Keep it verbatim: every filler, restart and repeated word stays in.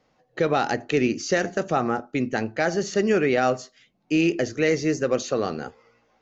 que va adquirir certa fama pintant cases senyorials i esglésies de Barcelona.